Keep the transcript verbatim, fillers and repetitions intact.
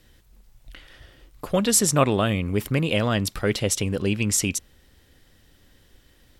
Qantas is not alone, with many airlines protesting that leaving seats